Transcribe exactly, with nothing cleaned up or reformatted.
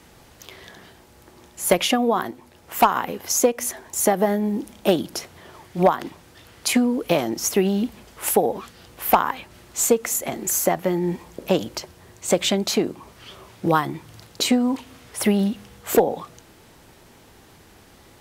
Section one, five, six, seven, eight. one, two, and three, four, five, six, and seven, eight. Section two, one, two, three, four.